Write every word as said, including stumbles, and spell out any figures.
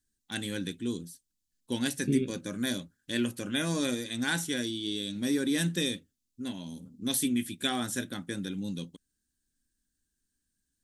a nivel de clubes con este sí. tipo de torneo. En los torneos en Asia y en Medio Oriente no, no significaban ser campeón del mundo.